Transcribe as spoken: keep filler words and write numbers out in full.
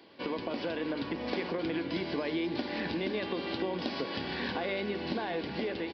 В поджаренном песке, кроме любви твоей, мне нету солнца, а я не знаю, где ты.